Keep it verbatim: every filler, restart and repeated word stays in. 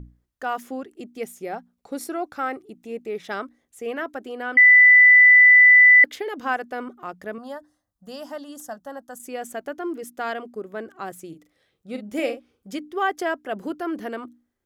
काफूर् इत्यस्य खुसरो खान् इत्येतेषां सेनापतीनां दक्षिणभारतम् आक्रम्य देहली सल्तनतस्य सततं विस्तारं कुर्वन् आसीत्, युद्धे जित्वा च प्रभूतं धनं